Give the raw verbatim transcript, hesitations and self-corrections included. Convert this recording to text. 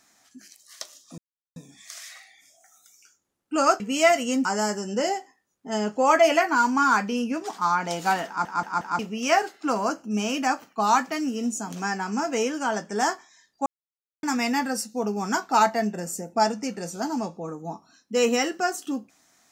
cloth wear in அதாவது வந்து கோடையில நாம அடியும் ஆடைகள் wear cloth made of cotton in summer நம்ம வெயில் காலத்துல நம்ம என்ன Dress போடுவோம்னா cotton dress பருத்தி Dress தான் நம்ம போடுவோம் they help us to